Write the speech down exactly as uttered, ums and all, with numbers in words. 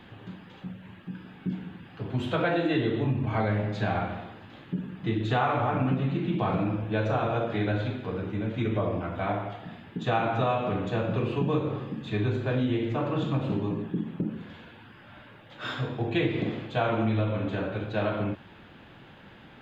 तर पुस्तकाचे जे एकूण भाग आहेत चार, ते चार भाग म्हणजे किती पानं याचा आता त्रेराशिक पद्धतीनं तिरपा गुणाकार, चारचा पंच्याहत्तर सोबत छेदस्थानी एकचा प्रश्न सोबत. ओके, चार गुणिला पंच्याहत्तर, चारा पण